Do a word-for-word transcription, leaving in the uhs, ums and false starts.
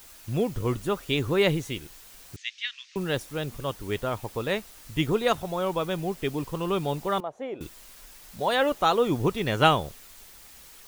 মোৰ ধৈৰ্য শেষ হৈ আহিছিল যেতিয়া নতুন ৰেষ্টুৰেণ্টখনত ৱেটাৰসকলে দীঘলীয়া সময়ৰ বাবে মোৰ টেবুলখনলৈ মন কৰা নাছিল। মই আৰু তালৈ উভতি নাযাওঁ।